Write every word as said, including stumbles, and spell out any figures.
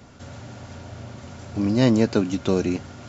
у меня нет аудитории